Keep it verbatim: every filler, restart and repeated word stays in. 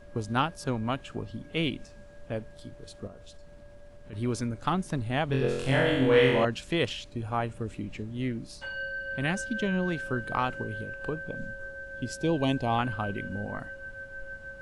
It was not so much what he ate that the keepers grudged, but he was in the constant habit of carrying away large fish to hide for future use, and as he generally forgot where he had put them, he still went on hiding more.